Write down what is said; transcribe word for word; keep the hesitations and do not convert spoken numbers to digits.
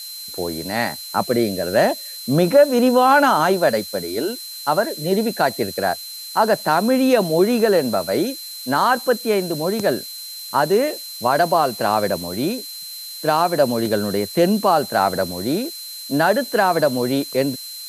போயின அப்படிங்கிறத மிக விரிவான ஆய்வடைப்படையில் அவர் நிறுவி காட்டியிருக்கிறார். ஆக தமிழிய மொழிகள் என்பவை நாற்பத்தி ஐந்து மொழிகள். அது வடபால் திராவிட மொழி, திராவிட மொழிகளுடைய தென்பால் திராவிட மொழி, நடு திராவிட மொழி என்று